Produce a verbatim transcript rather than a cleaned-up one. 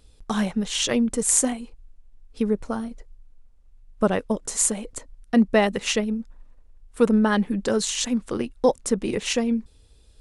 "I am ashamed to say," he replied, "but I ought to say it, and bear the shame, for the man who does shamefully ought to be ashamed."